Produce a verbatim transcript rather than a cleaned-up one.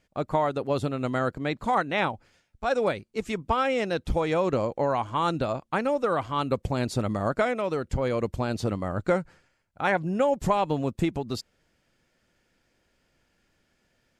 a car that wasn't an American-made car. Now, by the way, if you buy in a Toyota or a Honda, I know there are Honda plants in America. I know there are Toyota plants in America. I have no problem with people dis-